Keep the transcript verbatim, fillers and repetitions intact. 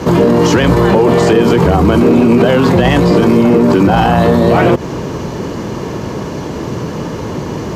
Shrimp boats is a-comin', there's dancing tonight.